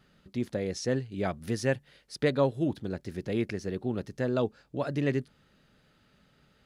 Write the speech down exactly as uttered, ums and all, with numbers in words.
Tif ta' E S L, Jab Vizer, spjega wħud mill-attivitajiet li ser ikunu titellaw waqt din l-edit